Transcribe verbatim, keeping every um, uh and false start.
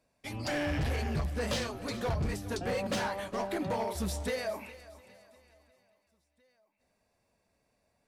King of the hill, we got Mister Big Mac, rocking balls of steel.